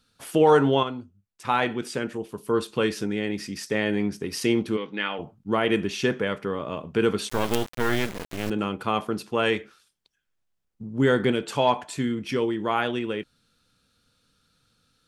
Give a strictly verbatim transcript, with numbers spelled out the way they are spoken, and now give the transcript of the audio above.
four and one, tied with Central for first place in the N E C standings. They seem to have now righted the ship after a, a bit of a struggle period at the end of non-conference play. We're going to talk to Joey Riley later.